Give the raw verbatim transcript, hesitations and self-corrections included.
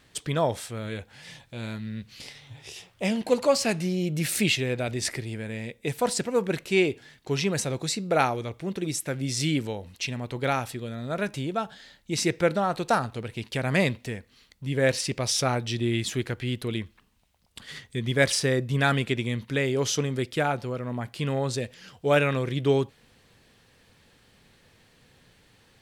spin-off. Eh, um, è un qualcosa di difficile da descrivere, e forse proprio perché Kojima è stato così bravo dal punto di vista visivo, cinematografico, della narrativa, gli si è perdonato tanto, perché chiaramente diversi passaggi dei suoi capitoli, diverse dinamiche di gameplay o sono invecchiate o erano macchinose o erano ridotte